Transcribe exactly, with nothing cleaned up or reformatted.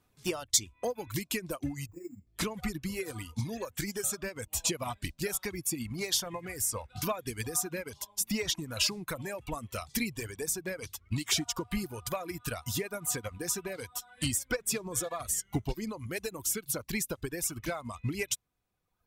Oči. Ovog vikenda u Ideji krompir bijeli nula trideset devet, ćevapi, pljeskavice i miješano meso dva devedeset devet, stješnjena šunka Neoplanta tri devedeset devet, Nikšićko pivo dva litra jedan sedamdeset devet i specijalno za vas kupovinom medenog srca tristo pedeset grama mliječ